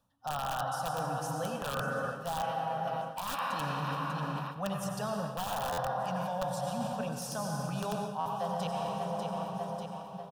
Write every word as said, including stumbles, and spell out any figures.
uh, several weeks later that acting, when it's done well, involves you putting some real, authentic, authentic, authentic